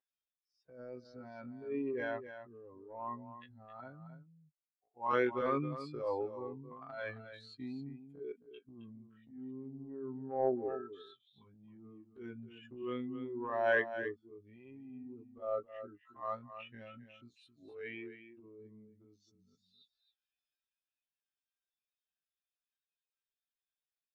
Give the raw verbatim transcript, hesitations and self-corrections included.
says Andy after a long time. Quite unseldom I have seen fit to impugn your molars when you have been chewing the rag with me about your conscientious way of doing business.